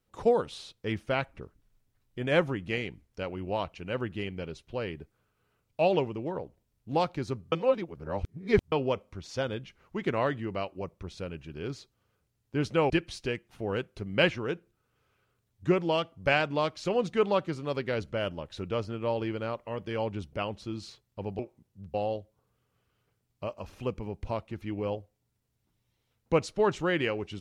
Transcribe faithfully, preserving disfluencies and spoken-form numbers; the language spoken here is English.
course, a factor in every game that we watch and every game that is played all over the world. Luck is a you know what percentage. We can argue about what percentage it is. There's no dipstick for it to measure it. Good luck, bad luck. Someone's good luck is another guy's bad luck. So doesn't it all even out? Aren't they all just bounces of a ball? A, a flip of a puck, if you will. But sports radio, which is